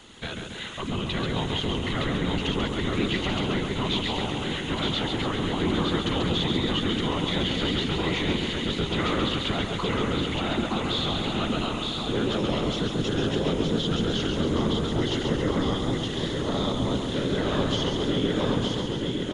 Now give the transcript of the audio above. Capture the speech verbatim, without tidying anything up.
A military officer will carry the most directly immediately the possible. Defense Secretary Lloyd Berger told the C B S News broadcast face the nation as the terrorist attack could have been planned outside of Lebanon. There's a lot of secretaries, a lot of ministers, a lot of which are, but there are so many, so many.